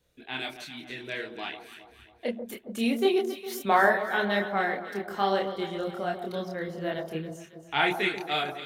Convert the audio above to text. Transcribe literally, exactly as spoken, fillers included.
an N F T in their life. Uh, d do you think it's smart on their part to call it digital collectibles versus NFTs? I think, uh